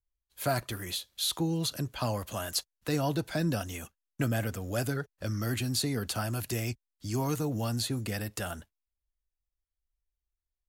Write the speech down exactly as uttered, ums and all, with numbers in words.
Factories, schools, and power plants, they all depend on you. No matter the weather, emergency, or time of day, you're the ones who get it done.